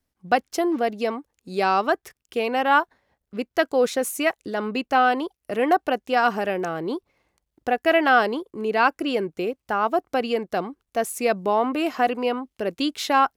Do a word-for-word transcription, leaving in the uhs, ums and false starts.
बच्चन् वर्यं यावत् केनरा वित्तकोषस्य लम्बितानि ऋणप्रत्याहरणानि प्रकरणानि निराक्रियन्ते तावत्पर्यन्तं तस्य बाम्बे हर्म्यं प्रतीक्षा